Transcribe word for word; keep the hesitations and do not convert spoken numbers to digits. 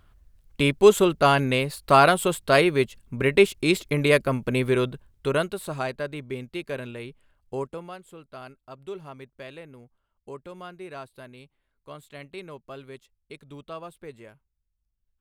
ਟੀਪੂ ਸੁਲਤਾਨ ਨੇ ਸਤਾਰਾਂ ਸੌ ਸਤਾਈ ਵਿੱਚ ਬ੍ਰਿਟਿਸ਼ ਈਸਟ ਇੰਡੀਆ ਕੰਪਨੀ ਵਿਰੁੱਧ ਤੁਰੰਤ ਸਹਾਇਤਾ ਦੀ ਬੇਨਤੀ ਕਰਨ ਲਈ ਓਟੋਮਾਨ ਸੁਲਤਾਨ ਅਬਦੁਲ ਹਾਮਿਦ ਪਹਿਲੇ ਨੂੰ ottoman ਦੀ ਰਾਜਧਾਨੀ ਕੌਂਸਟੈਂਟੀਨੋਪਲ ਵਿੱਚ ਇੱਕ ਦੂਤਾਵਾਸ ਭੇਜਿਆ।